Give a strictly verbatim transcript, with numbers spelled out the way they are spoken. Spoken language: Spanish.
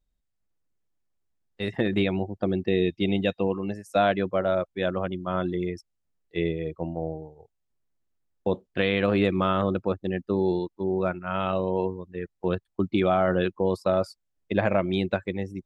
eh, digamos, justamente tienen ya todo lo necesario para cuidar los animales, eh, como potreros y demás, donde puedes tener tu, tu ganado, donde puedes cultivar eh, cosas y las herramientas que necesitas